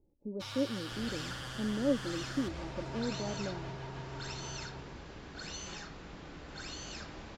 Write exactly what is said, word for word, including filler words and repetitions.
He was certainly eating, and noisily too, like an ill-bred man.